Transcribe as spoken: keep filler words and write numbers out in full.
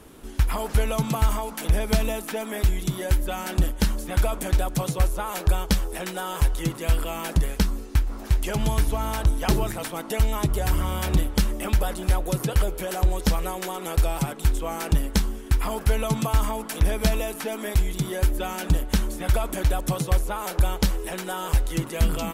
How below my how can have a cemetery at Zane? Snag up at the Poswasaga and now I get your garden. Came on one, I was a swating like your honey. Embody now was the repeller was one on one. I got it one. How below my how can have a cemetery at Zane? Snag up at the Poswasaga and now I get your garden.